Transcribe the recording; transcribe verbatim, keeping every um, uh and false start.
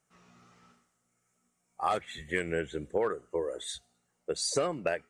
Oxygen is important for us, but some bacteria